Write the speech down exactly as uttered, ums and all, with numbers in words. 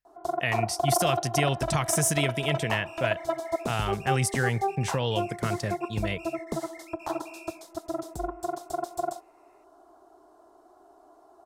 and you still have to deal with the toxicity of the internet, but um, at least you're in control of the content you make.